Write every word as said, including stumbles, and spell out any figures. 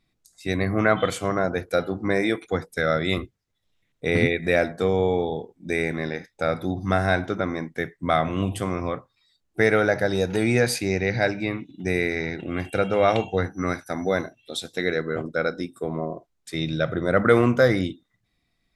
Si eres una persona de estatus medio, pues te va bien. Ujú. Eh, de alto, de en el estatus más alto también te va mucho mejor. Pero la calidad de vida, si eres alguien de un estrato bajo, pues no es tan buena. Entonces te quería preguntar a ti como, si la primera pregunta y,